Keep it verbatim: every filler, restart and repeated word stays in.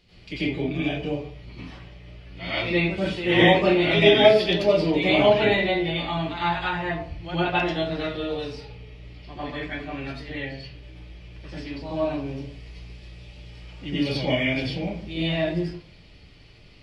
King Kong na ito. It was open and it was it was they opened it and they um I I had one about it because I thought it was my boyfriend coming upstairs because he was calling me. He was calling on his phone? Yeah.